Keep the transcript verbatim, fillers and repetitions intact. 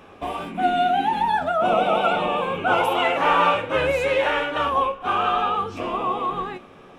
On me, oh Lord, have mercy and